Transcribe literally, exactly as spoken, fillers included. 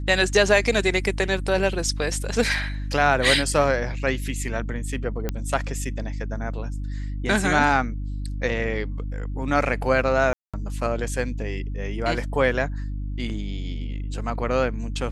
Ya, no, ya sabe que no tiene que tener todas las respuestas. Claro, bueno, eso es re difícil al principio porque pensás que sí tenés que tenerlas. Y Ajá. encima eh, uno recuerda cuando fue adolescente y, e iba a la Mm, escuela y yo me acuerdo de muchos